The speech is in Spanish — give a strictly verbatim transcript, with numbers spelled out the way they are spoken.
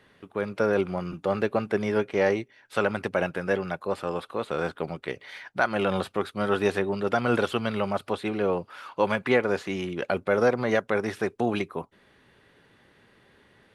cuenta del montón de contenido que hay solamente para entender una cosa o dos cosas. Es como que dámelo en los próximos diez segundos, dame el resumen lo más posible o, o me pierdes y al perderme ya perdiste público.